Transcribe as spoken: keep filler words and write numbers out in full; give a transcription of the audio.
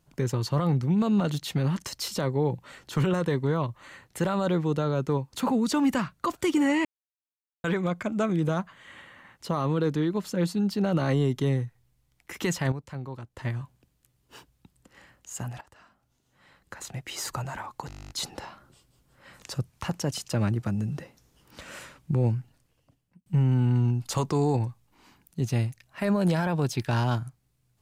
돼서 저랑 눈만 마주치면 하트 치자고 졸라대고요. 드라마를 보다가도 저거 오 점이다! 껍데기네! 말을 막 한답니다. 저 아무래도 일곱 살 순진한 아이에게 크게 잘못한 것 같아요. 싸늘하다. 가슴에 비수가 날아와 꽂힌다. 저 타짜 진짜 많이 봤는데 뭐 음, 저도 이제 할머니 할아버지가